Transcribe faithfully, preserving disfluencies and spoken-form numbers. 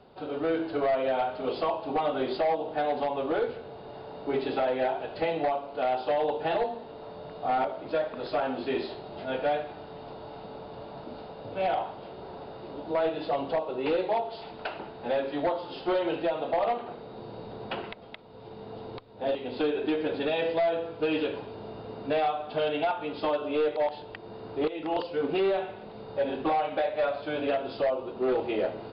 To the roof, to a uh, to a to one of these solar panels on the roof, which is a, uh, a ten watt uh, solar panel, uh, exactly the same as this. Okay. Now, lay this on top of the airbox, and if you watch the streamers down the bottom, as you can see the difference in airflow. These are now turning up inside the airbox. The air draws through here and is blowing back out through the underside of the grill here.